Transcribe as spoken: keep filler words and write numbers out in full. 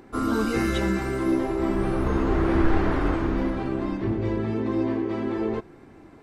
Audio Jungle.